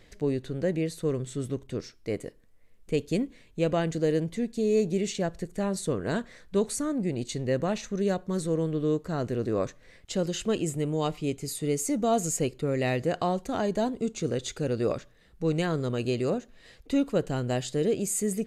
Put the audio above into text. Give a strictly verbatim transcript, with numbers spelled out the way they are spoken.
boyutunda bir sorumsuzluktur, dedi. Tekin, yabancıların Türkiye'ye giriş yaptıktan sonra doksan gün içinde başvuru yapma zorunluluğu kaldırılıyor. Çalışma izni muafiyeti süresi bazı sektörlerde altı aydan üç yıla çıkarılıyor. Bu ne anlama geliyor? Türk vatandaşları işsizlik